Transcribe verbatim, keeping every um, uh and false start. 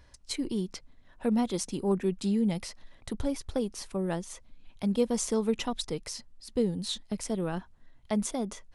To eat, Her Majesty ordered the eunuchs to place plates for us, and give us silver chopsticks, spoons, et cetera, and said